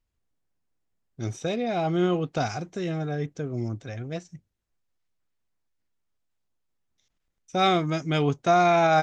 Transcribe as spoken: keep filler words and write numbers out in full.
¿En serio? A mí me gusta harto, ya me la he visto como tres veces. O sea, me, me gusta